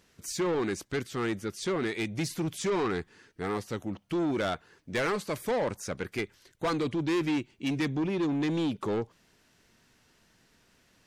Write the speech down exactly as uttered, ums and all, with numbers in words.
spersonalizzazione e distruzione della nostra cultura, della nostra forza, perché quando tu devi indebolire un nemico